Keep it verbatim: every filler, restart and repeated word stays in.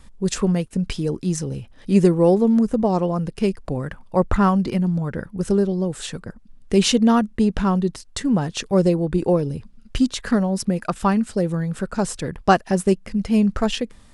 which will make them peel easily. Either roll them with a bottle on the cake board or pound in a mortar with a little loaf sugar. They should not be pounded too much or they will be oily. Peach kernels make a fine flavoring for custard, but as they contain prussic